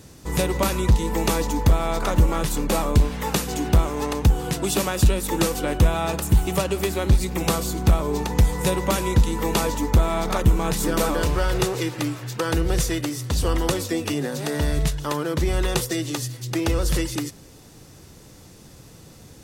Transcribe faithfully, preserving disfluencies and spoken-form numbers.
Quero panique com mais jupa, cada uma tunga, jupa. Wish all my stress will love like that. If I do face my music, no matter what. Zero panique com mais jupa, cada uma tunga. I want a brand new A P, brand new Mercedes, so I'm always thinking ahead. I wanna be on them stages, be in your spaces.